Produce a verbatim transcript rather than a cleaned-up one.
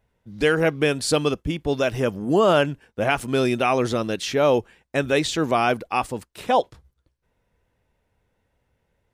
there have been some of the people that have won the half a million dollars on that show, and they survived off of kelp.